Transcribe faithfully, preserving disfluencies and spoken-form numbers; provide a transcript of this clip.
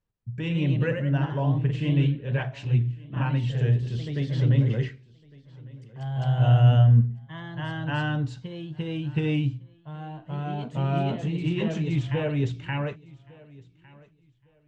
being in Britain that long, Pacini had actually managed to, to speak some English. Um, and he, he, he, uh, he, he introduced various characters.